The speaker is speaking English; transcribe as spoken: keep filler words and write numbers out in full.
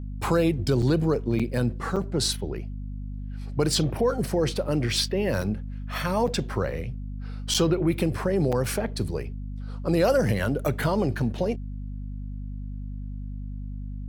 prayed deliberately and purposefully. But it's important for us to understand how to pray so that we can pray more effectively. On the other hand, a common complaint